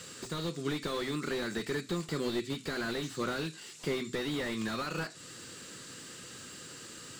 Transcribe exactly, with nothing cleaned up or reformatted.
El Estado publica hoy un Real Decreto que modifica la ley foral que impedía en Navarra